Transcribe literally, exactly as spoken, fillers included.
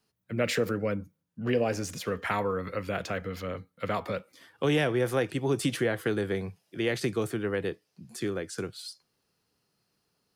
I'm not sure everyone realizes the sort of power of, of that type of uh, of output. Oh yeah, we have like people who teach React for a living. They actually go through the Reddit to like sort of